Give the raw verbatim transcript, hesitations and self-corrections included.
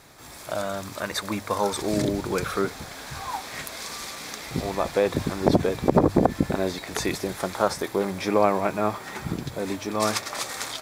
um, and it's weeper holes all the way through. All that bed and this bed, and as you can see it's doing fantastic. We're in July right now, early July.